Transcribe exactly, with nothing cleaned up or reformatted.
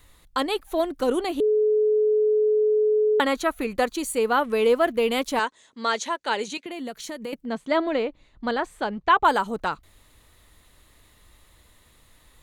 अनेक फोन करूनही पाण्याच्या फिल्टरची सेवा वेळेवर देण्याच्या माझ्या काळजीकडे लक्ष देत नसल्यामुळे मला संताप आला होता.